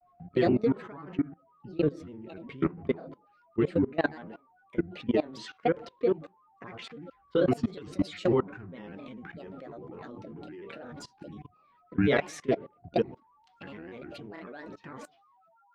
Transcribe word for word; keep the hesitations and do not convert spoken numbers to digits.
then the program using npm build, which will run npm script build, actually. So this is just a short command, npm build will ultimately runs the React script build. And if you want to run the task